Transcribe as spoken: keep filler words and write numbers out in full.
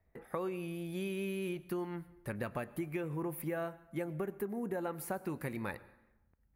Huyyitum. Terdapat tiga huruf ya yang bertemu dalam satu kalimat.